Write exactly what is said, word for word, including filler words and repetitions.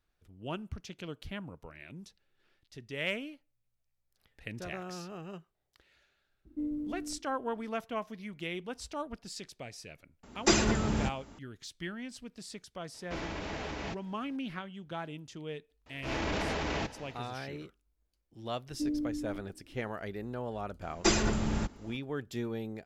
with one particular camera brand. Today, Pentax. Ta-da. Let's start where we left off with you, Gabe. Let's start with the six by seven. I want to hear about your experience with the six by seven. Remind me how you got into it and what it's like as a shooter. I love the six by seven. It's a camera I didn't know a lot about. We were doing